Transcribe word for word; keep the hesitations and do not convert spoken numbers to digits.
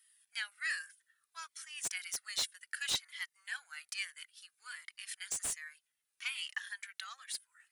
Now Ruth, while pleased at his wish for the cushion, had no idea that he would, if necessary, pay a hundred dollars for it.